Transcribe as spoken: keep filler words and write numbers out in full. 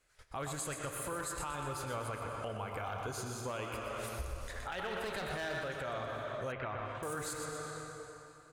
I was just like, the first time listening to it, I was like, oh my god, this is like, I don't think I've had like a, like a first